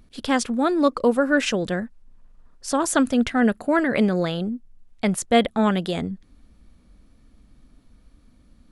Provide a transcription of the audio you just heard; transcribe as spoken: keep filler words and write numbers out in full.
He cast one look over her shoulder, saw something turn a corner in the lane, and sped on again.